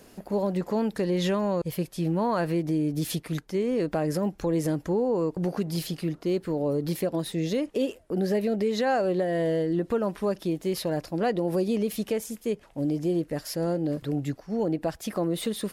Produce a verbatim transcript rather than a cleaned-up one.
On s'est rendu compte que les gens, effectivement, avaient des difficultés, par exemple pour les impôts, beaucoup de difficultés pour différents sujets. Et nous avions déjà la, le pôle emploi qui était sur la Tremblade, et on voyait l'efficacité. On aidait les personnes. Donc du coup, on est parti quand monsieur le sous